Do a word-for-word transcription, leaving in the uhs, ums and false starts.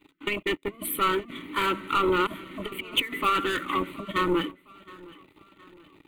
the son of Allah, the future father of Muhammad.